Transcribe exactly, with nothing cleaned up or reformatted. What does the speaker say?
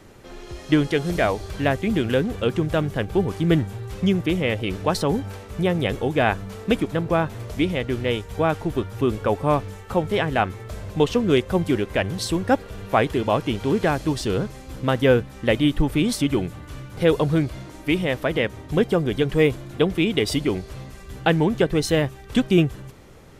Đường Trần Hưng Đạo là tuyến đường lớn ở trung tâm thành phố Hồ Chí Minh, nhưng vỉa hè hiện quá xấu, nhan nhản ổ gà. Mấy chục năm qua, vỉa hè đường này qua khu vực phường Cầu Kho không thấy ai làm. Một số người không chịu được cảnh xuống cấp, phải tự bỏ tiền túi ra tu sửa, mà giờ lại đi thu phí sử dụng. Theo ông Hưng, vỉa hè phải đẹp mới cho người dân thuê, đóng phí để sử dụng. Anh muốn cho thuê xe, trước tiên